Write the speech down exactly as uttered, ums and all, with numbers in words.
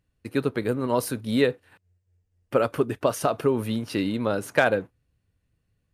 Aqui eu tô pegando o nosso guia pra poder passar pro ouvinte aí, mas, cara,